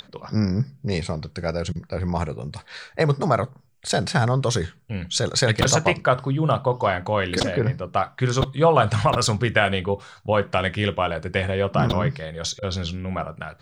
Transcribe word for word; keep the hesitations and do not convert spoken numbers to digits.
Mm, niin, se on totta kai täysin, täysin mahdotonta. Ei, mutta numerot, sen, sehän on tosi mm. sel, selkeä jos tapa. Jos sä tikkaat, kun juna koko ajan koillisee, kyllä, kyllä. niin tota, kyllä sun, jollain tavalla sun pitää niinku voittaa ne kilpailijat ja tehdä jotain mm. oikein, jos, jos ne sun numerot näyttää.